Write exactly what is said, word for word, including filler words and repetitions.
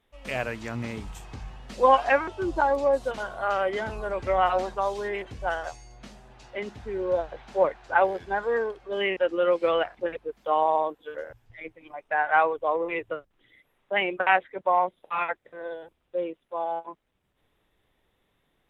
at a young age? Well, ever since I was a, a young little girl, I was always uh, into uh, sports. I was never really the little girl that played with dolls or anything like that. I was always uh, playing basketball, soccer, baseball.